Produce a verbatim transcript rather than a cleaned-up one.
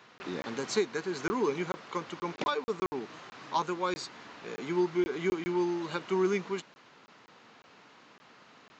Yeah. And that's it. That is the rule, and you have to comply with the rule. Otherwise, uh, you will be you you will have to relinquish